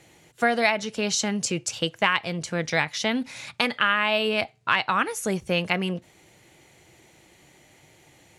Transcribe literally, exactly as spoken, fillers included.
further education to take that into a direction. And I, I honestly think, I mean,